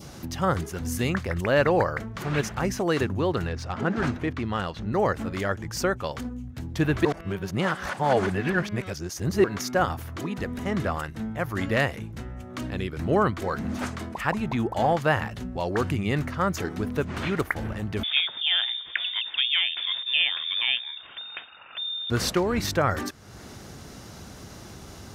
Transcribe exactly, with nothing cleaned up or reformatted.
Tons of zinc and lead ore from this isolated wilderness one hundred fifty miles north of the Arctic Circle to the all important stuff we depend on every day. And even more important, how do you do all that while working in concert with the beautiful and diverse? The story starts